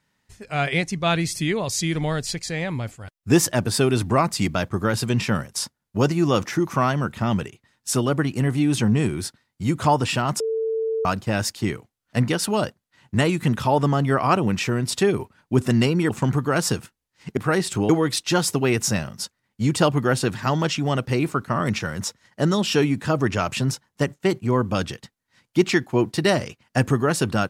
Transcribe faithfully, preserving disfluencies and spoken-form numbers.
Uh, antibodies to you. I'll see you tomorrow at six a.m., my friend. This episode is brought to you by Progressive Insurance. Whether you love true crime or comedy, celebrity interviews or news, you call the shots on Podcast Q. And guess what? Now you can call them on your auto insurance too with the Name Your from Progressive. A price tool works just the way it sounds. You tell Progressive how much you want to pay for car insurance, and they'll show you coverage options that fit your budget. Get your quote today at progressive dot